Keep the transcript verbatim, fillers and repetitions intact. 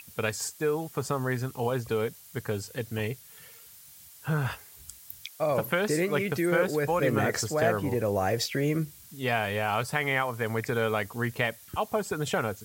but I still, for some reason, always do it because it's me. Oh, the first, didn't like, you do it with the Next Web? You did a live stream? Yeah, yeah. I was hanging out with them. We did a like recap. I'll post it in the show notes.